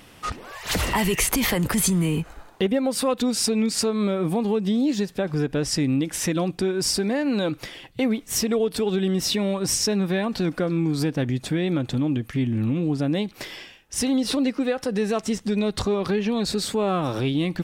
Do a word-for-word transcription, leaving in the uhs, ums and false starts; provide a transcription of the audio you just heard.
Avec Stéphane Cousinet. Eh bien bonsoir à tous, nous sommes vendredi, j'espère que vous avez passé une excellente semaine. Et oui, c'est le retour de l'émission Scène ouverte, comme vous êtes habitués maintenant depuis de longues années. C'est l'émission découverte des artistes de notre région et ce soir, rien que